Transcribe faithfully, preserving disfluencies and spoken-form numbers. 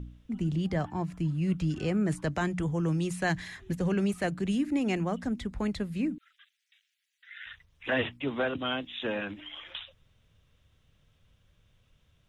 The leader of the U D M, Mister Bantu Holomisa. Mister Holomisa, good evening and welcome to Point of View. Thank you very much. Um,